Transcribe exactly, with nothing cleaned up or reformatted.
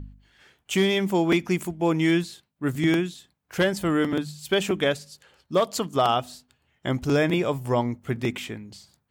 Tune in for weekly football news, reviews, transfer rumours, special guests, lots of laughs, and plenty of wrong predictions.